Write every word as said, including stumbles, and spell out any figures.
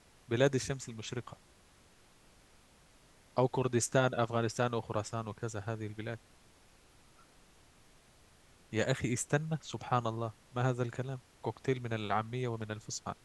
بلاد الشمس المشرقة، أو كردستان، أفغانستان وخراسان وكذا، هذه البلاد. يا أخي استنى، سبحان الله، ما هذا الكلام؟ كوكتيل من العامية ومن الفصحى.